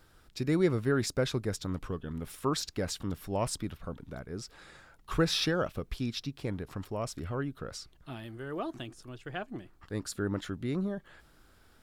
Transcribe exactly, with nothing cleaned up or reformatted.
Today we have a very special guest on the program, the first guest from the philosophy department, that is, Chris Sheriff, a P H D candidate from philosophy. How are you, Chris? I am very well. Thanks so much for having me. Thanks very much for being here.